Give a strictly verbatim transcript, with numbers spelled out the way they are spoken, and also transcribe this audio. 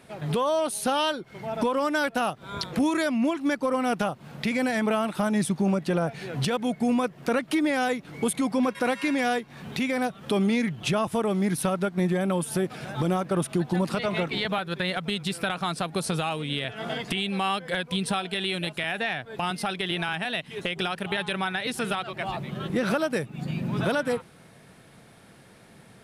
दो साल कोरोना था, पूरे मुल्क में कोरोना था, ठीक है ना। इमरान खान ने इस हुकूमत चलाया। जब हुकूमत तरक्की में आई, उसकी हुकूमत तरक्की में आई, ठीक है ना, तो मीर जाफ़र और मीर सादक ने जो है ना उससे बनाकर उसकी हुकूमत ख़त्म कर दी। ये बात बताइए, अभी जिस तरह खान साहब को सज़ा हुई है, तीन माह तीन साल के लिए उन्हें कैद है, पाँच साल के लिए नाअहल है, एक लाख रुपया जुर्माना, इस सज़ा को कैसे? ये गलत है, गलत है।